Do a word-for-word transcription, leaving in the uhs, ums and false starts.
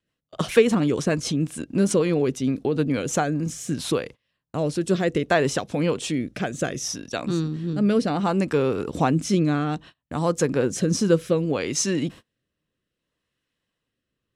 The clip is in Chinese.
非常友善亲子。那时候因为我已经我的女儿三四岁，然后所以就还得带着小朋友去看赛事这样子。嗯嗯，那没有想到他那个环境啊，然后整个城市的氛围是一